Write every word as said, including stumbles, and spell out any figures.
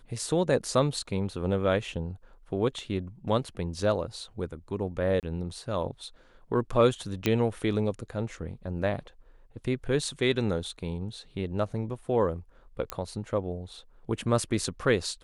He saw that some schemes of innovation, for which he had once been zealous, whether good or bad in themselves, were opposed to the general feeling of the country, and that, if he persevered in those schemes, he had nothing before him but constant troubles, which must be suppressed